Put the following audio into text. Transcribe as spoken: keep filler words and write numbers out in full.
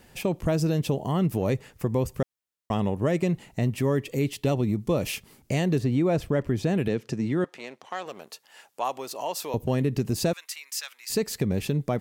special presidential envoy for both President Ronald Reagan and George H W Bush, and as a U S representative to the European Parliament. Bob was also appointed to the seventeen seventy-six Commission by